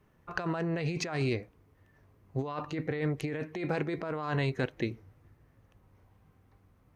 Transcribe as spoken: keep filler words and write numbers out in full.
आपका मन नहीं चाहिए, वो आपके प्रेम की रत्ती भर भी परवाह नहीं करती।